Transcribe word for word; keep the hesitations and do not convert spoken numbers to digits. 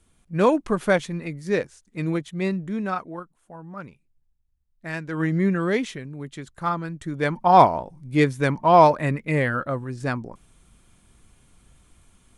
No profession exists in which men do not work for money, and the remuneration which is common to them all gives them all an air of resemblance.